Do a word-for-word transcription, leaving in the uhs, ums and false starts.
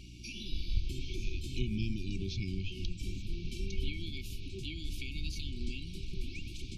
Oh, moment orders here. You were the, you were the fan of the song Win?